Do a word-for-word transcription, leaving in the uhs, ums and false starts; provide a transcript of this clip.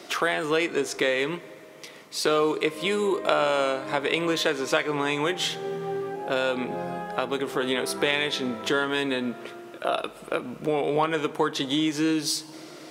translate this game. So if you uh, have English as a second language, um, I'm looking for, you know, Spanish and German and uh, one of the Portugueses,